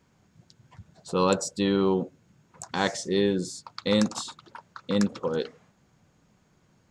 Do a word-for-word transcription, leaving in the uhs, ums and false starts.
So let's do x is int input